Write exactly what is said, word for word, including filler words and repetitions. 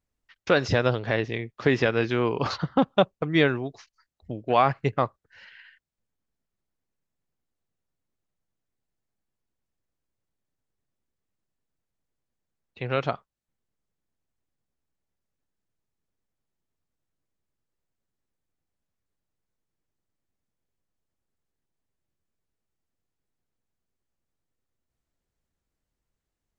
赚钱的很开心，亏钱的就面如苦苦瓜一样。停车场，